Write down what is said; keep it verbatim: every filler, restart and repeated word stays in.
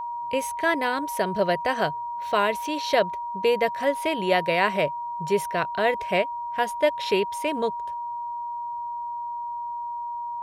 इसका नाम संभवतः फ़ारसी शब्द बेदखल से लिया गया है, जिसका अर्थ है हस्तक्षेप से मुक्त।